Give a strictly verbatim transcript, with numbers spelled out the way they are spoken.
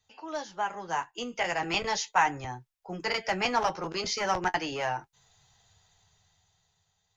La pel·lícula es va rodar íntegrament a Espanya, concretament a la província d'Almeria.